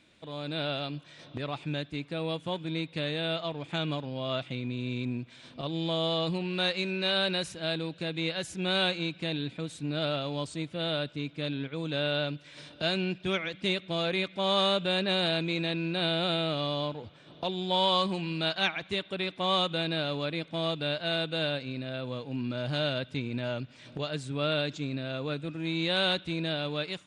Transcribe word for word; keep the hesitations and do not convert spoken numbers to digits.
برحمتك وفضلك يا أرحم الراحمين. اللهم إنا نسألك بأسمائك الحسنى وصفاتك العلى أن تعتق رقابنا من النار. اللهم أعتق رقابنا ورقاب آبائنا وأمهاتنا وأزواجنا وذرياتنا وإخواننا